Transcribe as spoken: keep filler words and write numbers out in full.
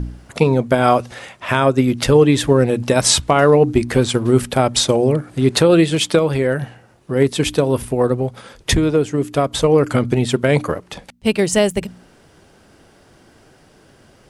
Talking about how the utilities were in a death spiral because of rooftop solar. The utilities are still here. Rates are still affordable. Two of those rooftop solar companies are bankrupt. Picker says the